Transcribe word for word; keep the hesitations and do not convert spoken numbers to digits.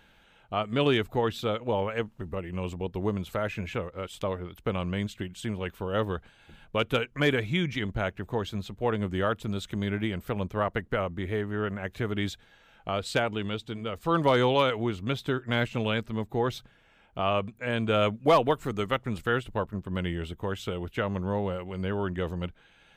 Uh, Millie, of course, uh, well, everybody knows about the women's fashion show uh, star that's been on Main Street, it seems like forever, but uh, made a huge impact, of course, in supporting of the arts in this community and philanthropic uh, behavior and activities. Uh, sadly missed. And uh, Fern Viola was Mister National Anthem, of course, uh, and, uh, well, worked for the Veterans Affairs Department for many years, of course, uh, with John Monroe uh, when they were in government.